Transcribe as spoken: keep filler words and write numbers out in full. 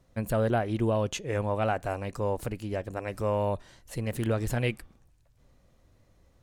Entzaudela hiru ahots egongo gala eta nahiko frikiak eta nahiko zinefiloak izanik,